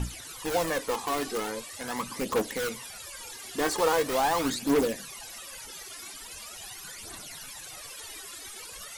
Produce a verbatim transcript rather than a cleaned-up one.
format the hard drive, and I'm gonna click OK. That's what I do. I always do that.